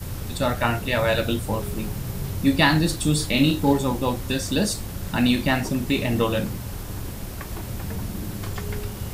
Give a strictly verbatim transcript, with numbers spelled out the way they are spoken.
which are currently available for free. You can just choose any course out of this list and you can simply enroll in.